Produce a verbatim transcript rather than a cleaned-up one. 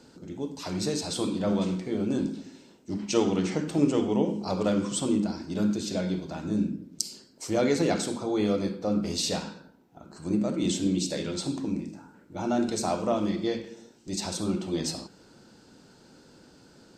그리고 다윗의 자손이라고 하는 표현은 육적으로 혈통적으로 아브라함의 후손이다 이런 뜻이라기보다는 구약에서 약속하고 예언했던 메시아 그분이 바로 예수님이시다 이런 선포입니다. 그러니까 하나님께서 아브라함에게 네 자손을 통해서